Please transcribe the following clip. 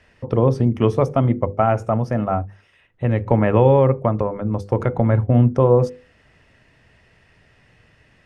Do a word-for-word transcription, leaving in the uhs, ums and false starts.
Otros, incluso hasta mi papá, estamos en la, en el comedor cuando me- nos toca comer juntos.